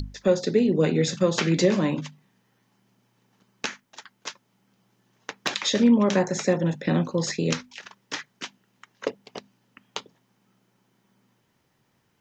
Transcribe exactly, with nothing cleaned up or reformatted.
supposed to be, what you're supposed to be doing. Show me more about the Seven of Pentacles here.